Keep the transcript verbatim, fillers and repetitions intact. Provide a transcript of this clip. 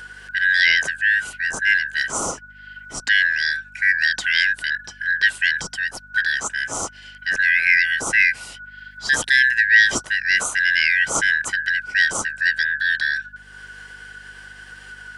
In the eyes of Ruth was none of this. Sternly, crudely triumphant, indifferent to its piteousness, as no regard herself, she scanned the rest that less than an hour since had been a place of living beauty.